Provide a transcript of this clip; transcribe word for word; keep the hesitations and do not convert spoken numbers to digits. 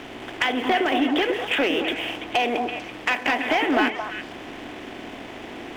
alisema he came straight and akasema